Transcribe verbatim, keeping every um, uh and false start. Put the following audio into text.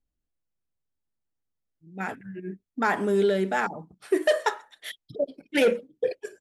บาดมือบาดมือเลยเปล่ากริบ